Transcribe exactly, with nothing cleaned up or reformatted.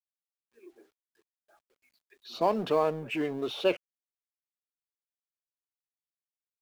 Sometime during the second